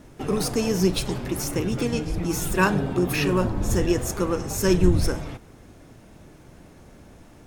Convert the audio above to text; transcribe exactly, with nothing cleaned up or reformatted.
русскоязычных представителей из стран бывшего Советского Союза.